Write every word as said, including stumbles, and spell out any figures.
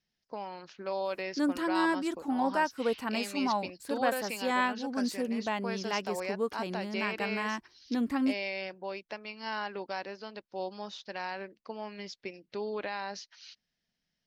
con flores, con नोंथाङा ramas, con बिरखंआव hojas. गाखोबाय थानाय En mis समाव सोरबा pinturas y en सासेया algunas गुबुन ocasiones, सोरनिबानि pues hasta voy लागेजखौ a, a बोख्लायनो नागारना talleres, नोंथांनि eh, voy también a lugares donde puedo mostrar como mis pinturas.